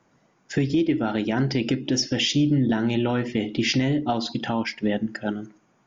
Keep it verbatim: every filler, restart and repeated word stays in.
Für jede Variante gibt es verschieden lange Läufe, die schnell ausgetauscht werden können.